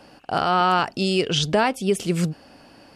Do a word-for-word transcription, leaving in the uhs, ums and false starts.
и ждать, если в